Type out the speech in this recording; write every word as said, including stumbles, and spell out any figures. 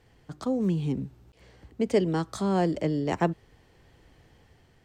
قومهم، مثل ما قال العبد